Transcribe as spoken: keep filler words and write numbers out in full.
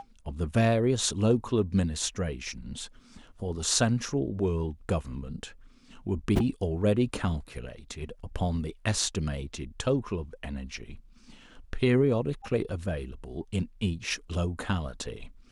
of the various local administrations for the central world government would be already calculated upon the estimated total of energy periodically available in each locality,